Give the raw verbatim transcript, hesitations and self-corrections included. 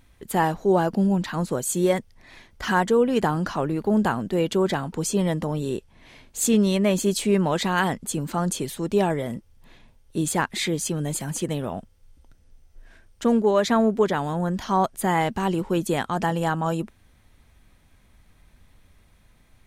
在户外公共场所吸烟。塔州绿党考虑工党对州长不信任动议。悉尼内西区谋杀案，警方起诉第二人。以下是新闻的详细内容。中国商务部长王文涛在巴黎会见澳大利亚贸易部